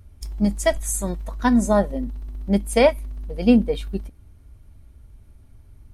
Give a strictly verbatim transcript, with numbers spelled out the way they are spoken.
Nettat tessenṭeq anẓaden. Nettat d Linda Cwiṭi.